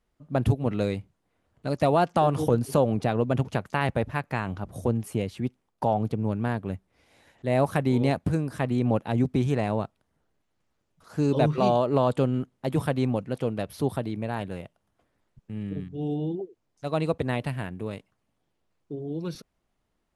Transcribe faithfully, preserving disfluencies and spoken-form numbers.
บรรทุกหมดเลยแล้วแต่ว่าตอนขนส่งจากรถบรรทุกจากใต้ไปภาคกลางครับคนเสียชีวิตกองจำนวนมากเลยแล้วคดีโอ้เนี้ยเพิ่งคดีหมดอายุปีที่แล้วอ่ะคือโอ้แบบรอพี่รอจนอายุคดีหมดแล้วจนแบบสู้คดีไม่ได้เลยอ่ะอืมโอ้โหแล้วก็นี่ก็เป็นนายทหารด้วยโอ้โหมัน